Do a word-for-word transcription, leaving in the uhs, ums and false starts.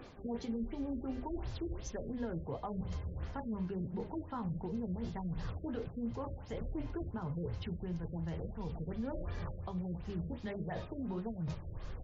Ngài Truyền thống Trung ương Trung Quốc trích dẫn lời của ông. Phát ngôn viên Bộ Quốc phòng cũng nhấn mạnh rằng quân đội Trung Quốc sẽ kiên quyết bảo vệ chủ quyền và toàn vẹn lãnh thổ của đất nước. Ông Ngô Kim trước đây đã tuyên bố rằng